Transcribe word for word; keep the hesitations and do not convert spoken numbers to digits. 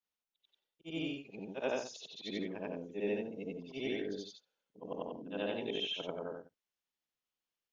He confessed to have been in tears while mending the shutter.